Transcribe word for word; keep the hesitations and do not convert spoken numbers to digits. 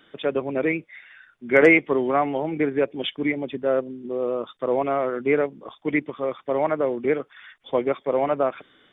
چې د هنري غړې پروګرام هم ډیر زیات مشکوري یم چې دا خبرونه ډیره خوري په خبرونه دا ډیر خوږه خبرونه ده